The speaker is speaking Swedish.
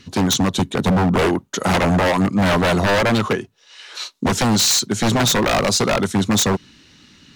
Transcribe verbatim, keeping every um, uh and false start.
Någonting som jag tycker att jag borde ha gjort häromdagen när jag väl har energi. Det finns, det finns massor att lära sig där. Det finns massor